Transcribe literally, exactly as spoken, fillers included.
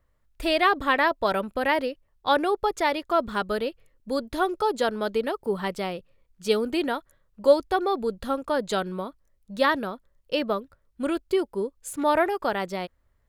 ଥେରାଭାଡା ପରମ୍ପରାରେ, ଅନୌପଚାରିକ ଭାବରେ ବୁଦ୍ଧଙ୍କ ଜନ୍ମଦିନ କୁହାଯାଏ, ଯେଉଁଦିନ ଗୌତମ ବୁଦ୍ଧଙ୍କ ଜନ୍ମ, ଜ୍ଞାନ ଏବଂ ମୃତ୍ୟୁକୁ ସ୍ମରଣ କରାଯାଏ ।